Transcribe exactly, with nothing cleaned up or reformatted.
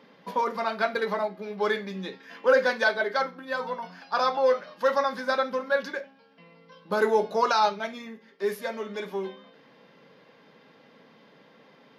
fawli fanan kantele fanan kumu borin dinje wala kanja kali kadu dunya kono arabo foy fanan fi zadan ton melti de bari wo kola ngani esianol melfo